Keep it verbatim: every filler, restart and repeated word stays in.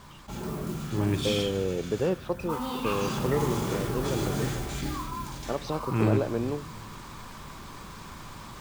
ماشي. آه، بداية فترة آه، سولر من الإعداد لما جه، أنا بصراحة كنت مقلق منه.